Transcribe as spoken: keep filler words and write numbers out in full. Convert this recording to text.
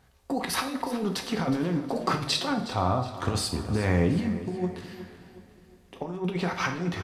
꼭 상위권으로 특히 가면은 꼭 그렇지도 않다. 그렇습니다. 네, 이게 뭐 어느 정도 이렇게 반영이 되